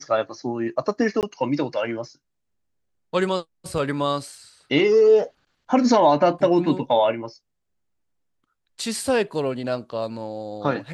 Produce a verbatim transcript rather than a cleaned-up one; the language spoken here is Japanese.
か？やっぱそういう当たってる人とか見たことあります？あります、あります。ええー、ハルトさんは当たったこ僕もととかはあります？小さい頃になんかあのはい。ー